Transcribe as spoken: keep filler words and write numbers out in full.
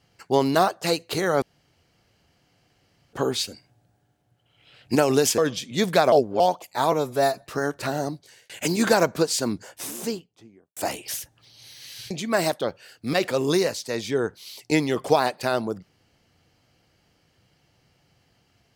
will not take care of a person. No, listen, you've got to walk out of that prayer time and you got to put some feet to your faith. You may have to make a list as you're in your quiet time with